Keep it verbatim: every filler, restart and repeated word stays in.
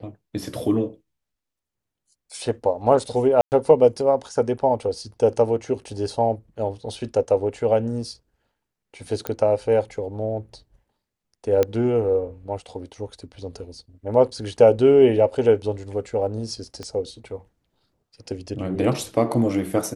Mais c'est trop long. Je sais pas. Moi, je trouvais à chaque fois, bah, tu vois, après, ça dépend. Tu vois, si t'as ta voiture, tu descends. Et en- ensuite, t'as ta voiture à Nice. Tu fais ce que t'as à faire, tu remontes. T'es à deux. Euh, moi, je trouvais toujours que c'était plus intéressant. Mais moi, c'est que j'étais à deux et après, j'avais besoin d'une voiture à Nice et c'était ça aussi, tu vois. Ça t'évitait du Ouais, D'ailleurs, je sais pas comment je vais faire